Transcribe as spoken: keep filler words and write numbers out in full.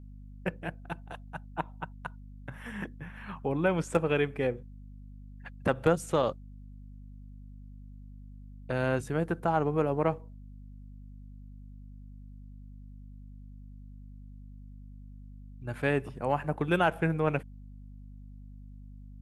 والله مصطفى غريب جامد. طب بس آه سمعت بتاع على باب العمارة؟ نفادي، او احنا كلنا عارفين ان هو نفادي.